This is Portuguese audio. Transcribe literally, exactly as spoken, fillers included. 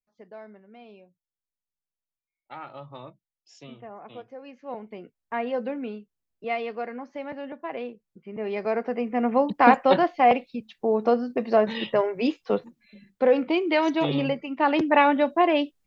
você dorme no meio? Ah, aham. Sim, Então, sim. aconteceu isso ontem. Aí eu dormi. E aí agora eu não sei mais onde eu parei, entendeu? E agora eu tô tentando voltar toda a série que, tipo, todos os episódios que estão vistos, pra eu entender onde eu... E le- Sim. tentar lembrar onde eu parei.